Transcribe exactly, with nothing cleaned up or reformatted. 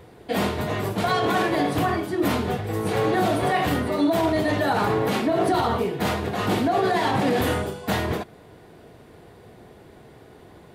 five hundred twenty-two milliseconds alone in the dark. No talking, no laughing.